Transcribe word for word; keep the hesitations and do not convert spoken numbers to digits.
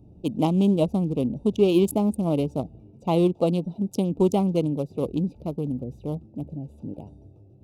난민 여성들은 호주의 일상생활에서 자율권이 한층 보장되는 것으로 인식하고 있는 것으로 나타났습니다.